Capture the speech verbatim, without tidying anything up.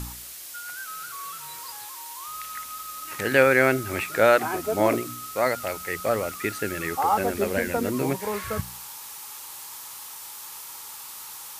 Hello everyone, नमस्कार, good morning. स्वागत है आपका एक और बार फिर से मेरे YouTube channel love rider Nandu में।